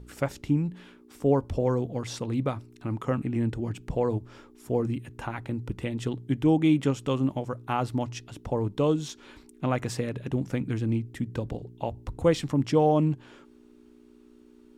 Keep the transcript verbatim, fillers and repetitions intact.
fifteen for Porro or Saliba, and I'm currently leaning towards Porro for the attacking potential. Udogie just doesn't offer as much as Porro does, and like I said, I don't think there's a need to double up. Question from John: